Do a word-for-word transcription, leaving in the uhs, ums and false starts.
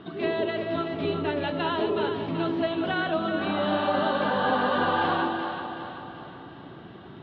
Mujeres nos quitan la calma, nos sembraron miedo.